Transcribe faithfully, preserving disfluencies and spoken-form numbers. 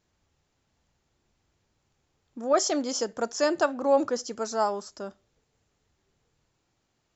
восемьдесят процентов громкости пожалуйста